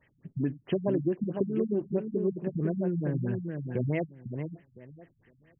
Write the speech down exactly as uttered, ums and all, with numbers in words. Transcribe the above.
بتشغل الجسم كله وفي نفس الوقت كمان يعني